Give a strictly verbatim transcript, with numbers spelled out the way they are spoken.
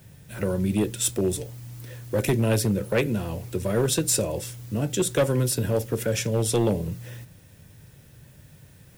at our immediate disposal, recognizing that right now the virus itself, not just governments and health professionals alone,